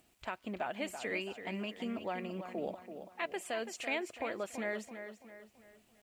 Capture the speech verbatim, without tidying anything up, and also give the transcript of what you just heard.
talking about history and making learning cool. Episodes transport listeners